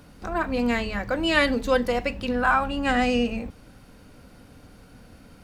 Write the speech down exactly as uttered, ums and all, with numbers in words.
ต้องทำยังไงอ่ะก็เนี่ยหนูชวนเจ๊ไปกินเหล้านี่ไง